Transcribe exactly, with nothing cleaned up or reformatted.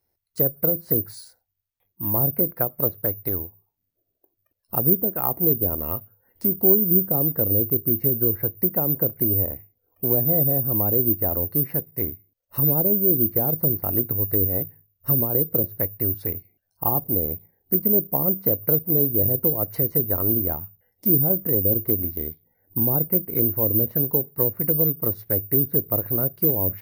Chapter six, market کا perspective. ابھی تک آپ نے جانا کہ کوئی بھی کام کرنے کے پیچھے جو شکتی کام کرتی ہے وہ ہے ہمارے وچاروں کی شکتی۔ ہمارے یہ وچار سنچالت ہوتے ہیں ہمارے پرسپیکٹیو سے۔ آپ نے پچھلے پانچ چیپٹرز میں یہ تو اچھے سے جان لیا کہ ہر ٹریڈر کے لیے مارکیٹ انفارمیشن کو پروفیٹیبل پرسپیکٹیو سے پرکھنا کیوں آوشک